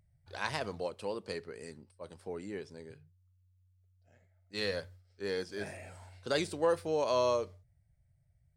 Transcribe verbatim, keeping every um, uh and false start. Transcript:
I haven't bought toilet paper in fucking four years, nigga. Damn. Yeah, yeah. It's, it's, Cause I used to work for uh,